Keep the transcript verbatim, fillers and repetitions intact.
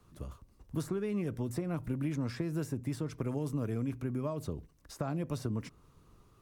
V Sloveniji je po ocenah približno šestdeset tisoč prevozno revnih prebivalcev. Stanje pa se močno